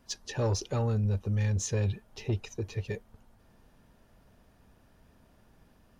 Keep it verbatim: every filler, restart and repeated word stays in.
tells Ellen that the man said, "Take the ticket."